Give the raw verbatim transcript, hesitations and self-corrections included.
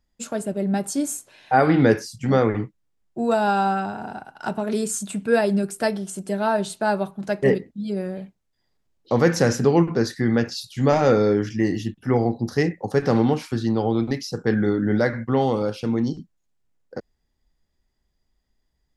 je crois qu'il s'appelle Mathis, Ah oui, Mathis Dumas, oui. ou à, à parler, si tu peux, à Inoxtag, et cetera. Je sais pas, avoir contact avec Et lui. euh. en fait, c'est assez drôle parce que Mathis Dumas, euh, je l'ai, j'ai pu le rencontrer. En fait, à un moment, je faisais une randonnée qui s'appelle le, le lac Blanc euh, à Chamonix.